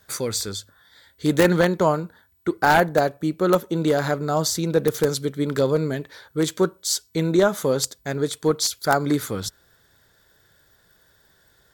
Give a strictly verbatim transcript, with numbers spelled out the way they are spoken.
forces. He then went on to add that people of India have now seen the difference between government which puts India first and which puts family first.